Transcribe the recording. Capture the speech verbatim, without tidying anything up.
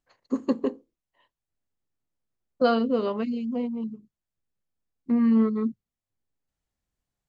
เรารู้สึกว่าไม่ไม่ไม่อืม